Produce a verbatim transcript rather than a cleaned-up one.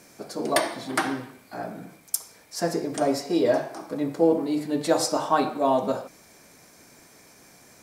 the tool up because you can um, set it in place here, but importantly you can adjust the height rather